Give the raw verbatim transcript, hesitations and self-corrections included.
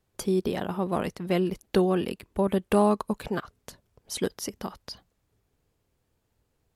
tidigare har varit väldigt dålig både dag och natt. Slutcitat.